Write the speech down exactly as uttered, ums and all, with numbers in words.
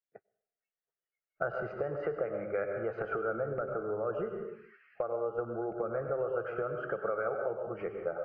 Assistència tècnica i assessorament metodològic per al desenvolupament de les accions que preveu el projecte.